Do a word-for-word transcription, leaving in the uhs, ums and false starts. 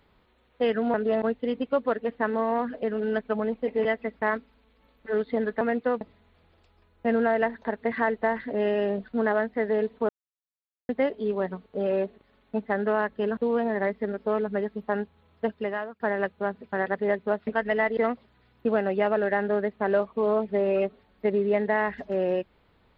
en un momento muy crítico porque estamos en nuestro municipio ya se está produciendo este momento en una de las partes altas eh, un avance del fuego y bueno, eh, pensando a que los suben, agradeciendo a todos los medios que están desplegados para la actuación, para la rápida actuación Candelario y bueno, ya valorando desalojos de, de viviendas eh,